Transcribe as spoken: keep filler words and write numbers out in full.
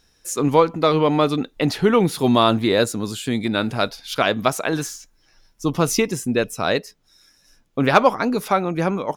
und wollten darüber mal so einen Enthüllungsroman, wie er es immer so schön genannt hat, schreiben, was alles so passiert ist in der Zeit. Und wir haben auch angefangen und wir haben auch